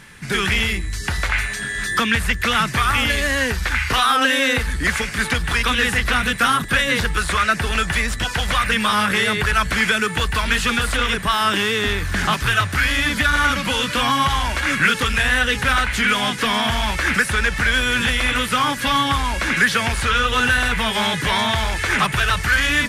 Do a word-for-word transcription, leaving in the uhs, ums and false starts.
de riz. Comme les éclats de parler, parler. Ils font plus de bruit comme les éclats de tarpé. J'ai besoin d'un tournevis pour pouvoir démarrer. Après la pluie vient le beau temps, mais je me serai paré. Après la pluie vient le beau temps. Le tonnerre éclate, tu l'entends. Mais ce n'est plus l'île aux enfants. Les gens se relèvent en rampant. Après la pluie